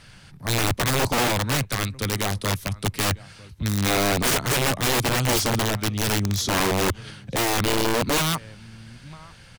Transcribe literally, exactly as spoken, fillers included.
Allora, parliamo con loro, non è tanto legato al fatto che mh, alle volte sono deve avvenire in un sogno, eh, ma